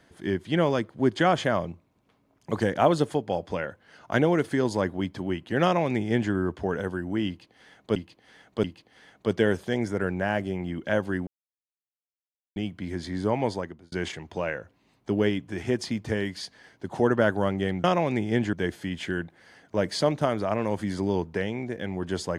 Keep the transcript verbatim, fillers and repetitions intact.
If, you know, like with Josh Allen, okay, I was a football player. I know what it feels like week to week. You're not on the injury report every week, but but but there are things that are nagging you every week because he's almost like a position player. The way the hits he takes, the quarterback run game, not on the injury they featured. Like sometimes I don't know if he's a little dinged and we're just like,